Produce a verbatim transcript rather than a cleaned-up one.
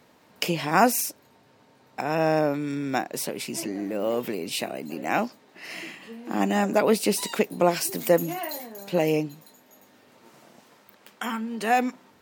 She has. Um, so she's lovely and shiny now. And um, that was just a quick blast of them playing. And um,